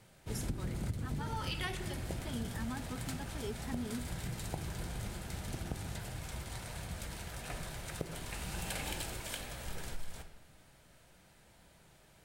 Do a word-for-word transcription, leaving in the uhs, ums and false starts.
করে। আমার এটা আসলে আমার প্রশ্নটা তো এখানেই,